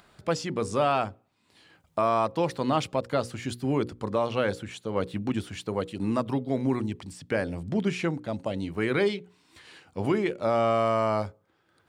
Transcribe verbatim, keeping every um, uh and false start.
Спасибо за а, то, что наш подкаст существует, продолжает существовать и будет существовать и на другом уровне принципиально в будущем, компании Way Ray. Вы... А,